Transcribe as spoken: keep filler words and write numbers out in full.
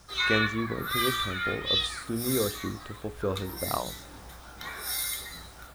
Genji went to the temple of Sumiyoshi to fulfill his vow.